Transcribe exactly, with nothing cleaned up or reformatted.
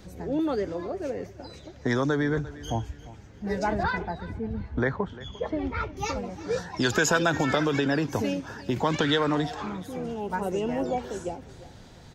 Uno de los dos debe de estar. ¿Y dónde viven? Oh. En el barrio de Santa Cecilia. ¿Lejos? Sí. ¿Y ustedes andan juntando el dinerito? Sí. ¿Y cuánto llevan ahorita? No sé. No sabemos ya que ya.